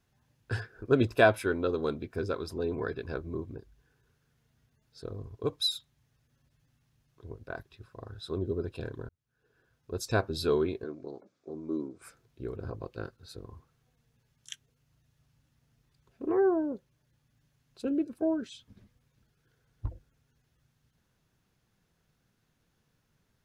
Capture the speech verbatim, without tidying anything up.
Let me capture another one because that was lame where I didn't have movement. So, oops. I went back too far. So let me go with the camera. Let's tap a Zoe and we'll we'll move Yoda. How about that? So send me the force.